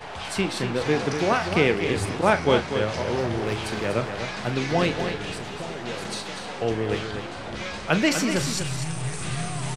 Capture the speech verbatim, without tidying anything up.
teaching that the, the black areas, the black words are all relate together, and the white areas all relate. And this is a